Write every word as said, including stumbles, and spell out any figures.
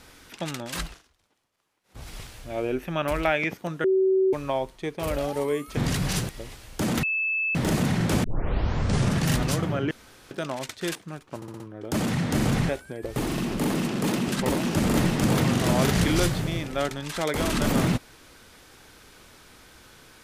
నాకు తెలిసి మనోళ్ళు లాగేసుకుంటాడు నాక్ చేత ఇరవై ఇచ్చాడు మనోడు మళ్ళీ అయితే నాక్ చేస్తున్నట్టున్నాడు చేస్తున్నాడు నాలుగు కిల్లు వచ్చినాయి ఇందాటి నుంచి అలాగే ఉన్నాయి